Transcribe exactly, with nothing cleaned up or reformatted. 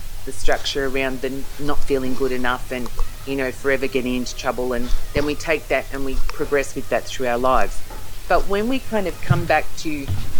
the structure around the not feeling good enough and, you know, forever getting into trouble, and then we take that and we progress with that through our lives. But when we kind of come back to